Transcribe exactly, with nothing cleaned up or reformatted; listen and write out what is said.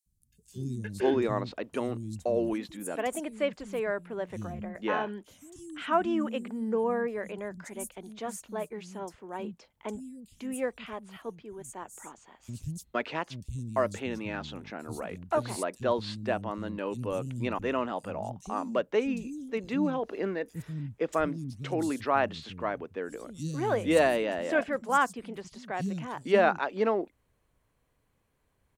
fully honest, I don't always do that. But I think it's safe to say you're a prolific writer. Yeah. Um, how do you ignore your inner critic and just let yourself write? And do your cats help you with that process? My cats are a pain in the ass when I'm trying to write. Okay. Like, they'll step on the notebook. You know, they don't help at all. Um, but they they do help in that if I'm totally dry, I just describe what they're doing. Really? Yeah, yeah, yeah. So if you're blocked, you can just describe the cat. Yeah, I, you know...